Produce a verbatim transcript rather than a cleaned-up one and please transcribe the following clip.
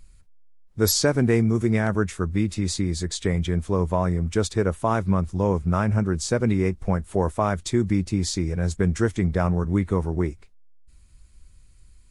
The seven-day moving average for B T C's exchange inflow volume just hit a five-month low of nine hundred seventy-eight point four five two B T C and has been drifting downward week over week.